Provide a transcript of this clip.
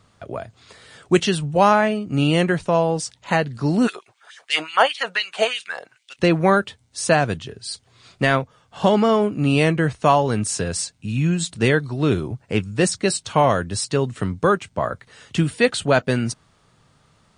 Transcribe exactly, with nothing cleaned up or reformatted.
that way. Which is why Neanderthals had glue. They might have been cavemen, but they weren't savages. Now, Homo neanderthalensis used their glue, a viscous tar distilled from birch bark, to fix weapons